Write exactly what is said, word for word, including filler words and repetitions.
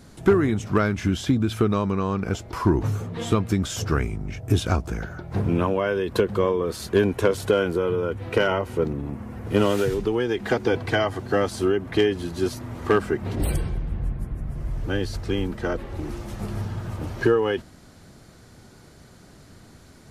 Experienced ranchers see this phenomenon as proof something strange is out there. You know why they took all the intestines out of that calf, and you know they, the way they cut that calf across the rib cage is just perfect. Nice clean cut, pure white.